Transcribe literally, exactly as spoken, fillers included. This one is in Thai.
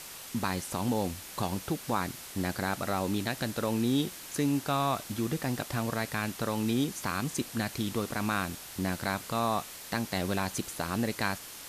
บ่ายสองโมงของทุกวันนะครับเรามีนัดกันตรงนี้ซึ่งก็อยู่ด้วยกันกับทางรายการตรงนี้สามสิบนาทีโดยประมาณนะครับก็ตั้งแต่เวลา สิบสามนาฬิกา